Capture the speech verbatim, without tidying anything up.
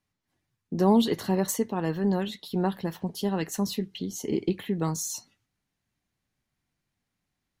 Dange est traversée par la Venoge qui marque la frontière avec Saint-Sulpice et Écublens.